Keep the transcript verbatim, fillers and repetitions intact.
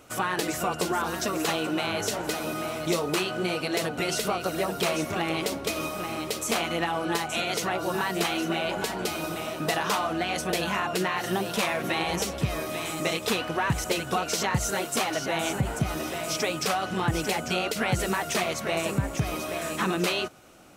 Fine to be fuck around with your lame ass. You a weak nigga, let a bitch fuck up your game plan. Tatted on her ass right with my name at. Better haul ass when they hopping out of them caravans. Better kick rocks, they buck shots like Taliban. Straight drug money, got dead prez in my trash bag. I'm a maid.